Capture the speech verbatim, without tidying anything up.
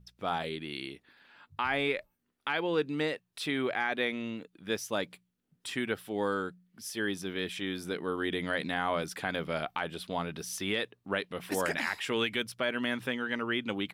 Spidey. I I will admit to adding this like two to four series of issues that we're reading right now as kind of a I just wanted to see it right before an actually good Spider-Man thing we're going to read in a week